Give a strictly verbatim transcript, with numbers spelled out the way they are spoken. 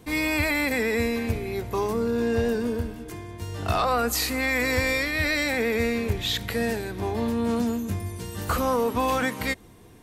আছিস কেমন খবর কি